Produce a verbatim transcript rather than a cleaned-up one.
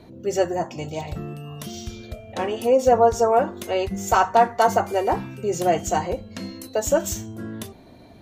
भिजत घातलेली आहे आणि हे जवळजवळ एक सात आठ तास आपल्याला भिजवायचं आहे. तसंच